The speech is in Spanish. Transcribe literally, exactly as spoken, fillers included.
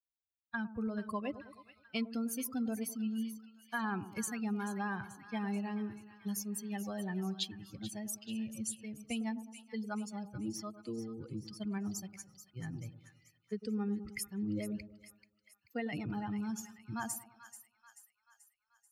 ah, por lo de COVID. Entonces, cuando recibí ah, esa llamada, ya eran las once y algo de la noche. Y dijeron, ¿sabes qué? Este, vengan, te les vamos a dar permiso tú y tus hermanos a que se despidan de, de tu mamá, que está muy débil. Fue la llamada más, más